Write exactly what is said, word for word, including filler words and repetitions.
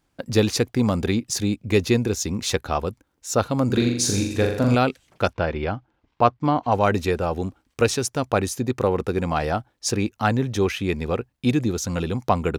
ജൽശക്തി മന്ത്രി ശ്രീ ഗജേന്ദ്ര സിംഗ് ശെഖാവത്ത്, സഹമന്ത്രി ശ്രീ രത്തൻലാൽ കത്താരിയ, പദ്മ അവാർഡ് ജേതാവും പ്രശസ്ത പരിസ്ഥിതി പ്രവർത്തകനുമായ ശ്രീ അനിൽ ജോഷി എന്നിവർ ഇരു ദിവസങ്ങളിലും പങ്കെടുക്കും.